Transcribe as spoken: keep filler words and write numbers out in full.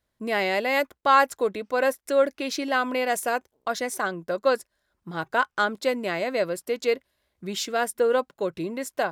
न्यायालयांत पांच कोटी परस चड केशी लांबणेर आसात अशें सांगतकच म्हाका आमचे न्यायवेवस्थेचेर विश्वास दवरप कठीण दिसता.